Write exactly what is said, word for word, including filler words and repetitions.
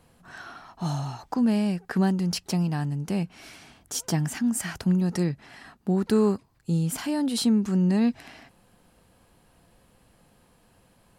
어, 꿈에 그만둔 직장이 나왔는데 직장 상사, 동료들 모두 이 사연 주신 분을